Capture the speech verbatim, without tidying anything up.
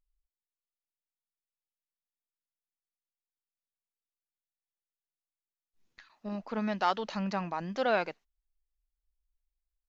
어, 그러면 나도 당장 만들어야겠다.